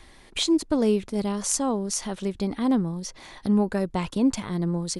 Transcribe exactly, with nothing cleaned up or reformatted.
Egyptians believed that our souls have lived in animals and will go back into animals